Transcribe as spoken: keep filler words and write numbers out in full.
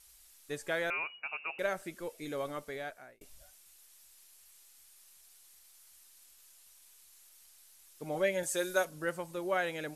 descargan el gráfico y lo van a pegar ahí. Como ven en Zelda Breath of the Wild, en el